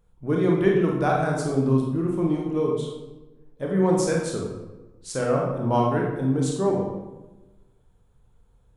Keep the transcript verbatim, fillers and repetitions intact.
William did look that handsome in those beautiful new clothes. Everyone said so. Sarah and Margaret and Miss Grover.